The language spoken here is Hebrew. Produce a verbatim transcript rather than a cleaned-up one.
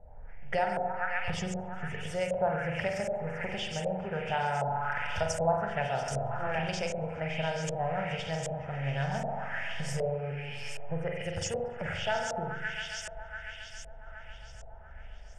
גם פשוט, זה כבר, זה כסף בזכות השמנים, כאילו, את הטרנספורמציה שעברתי. מי שהייתי לפני שנה למי היום, זה שני אנשים שונים לגמרי, וזה פשוט הכשרתי.